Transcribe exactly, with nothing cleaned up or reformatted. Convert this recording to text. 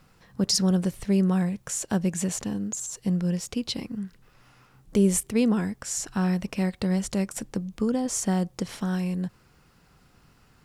which is one of the three marks of existence in Buddhist teaching. These three marks are the characteristics that the Buddha said define